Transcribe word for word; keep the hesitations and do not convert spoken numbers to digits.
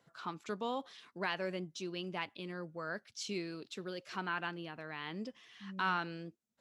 comfortable rather than doing that inner work to, to really come out on the other end. Mm-hmm. Um,